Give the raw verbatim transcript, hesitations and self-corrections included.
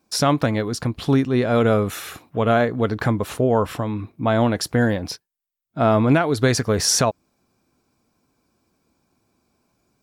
something. It was completely out of what I what had come before from my own experience. Um, and that was basically self.